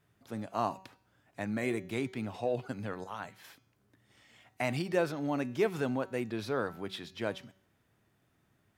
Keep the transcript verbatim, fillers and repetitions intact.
something up and made a gaping hole in their life. And he doesn't want to give them what they deserve, which is judgment.